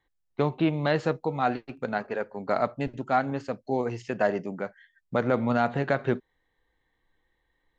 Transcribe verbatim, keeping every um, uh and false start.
क्योंकि मैं सबको मालिक बना के रखूंगा, अपनी दुकान में सबको हिस्सेदारी दूंगा। मतलब मुनाफे का